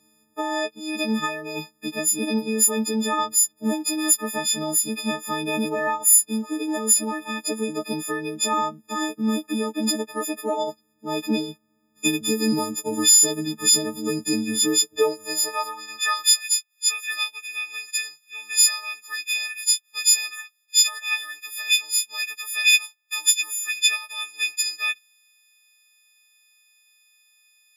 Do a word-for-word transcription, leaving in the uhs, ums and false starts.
Even highly, because even use LinkedIn Jobs, LinkedIn has professionals you can't find anywhere else, including those who aren't actively looking for a new job, but might be open to the perfect role, like me. In a given month, over seventy percent of LinkedIn users don't visit other leading job sites. So if you're not looking on LinkedIn, you'll miss out on great candidates. Like Sandra, start hiring professionals like a professional. Post your free job on LinkedIn.